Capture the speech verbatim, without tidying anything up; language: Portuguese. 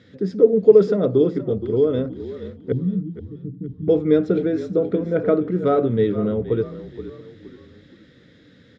Tem sido algum colecionador que comprou, né? Movimentos às vezes se dão pelo mercado privado mesmo, né? Um colecionador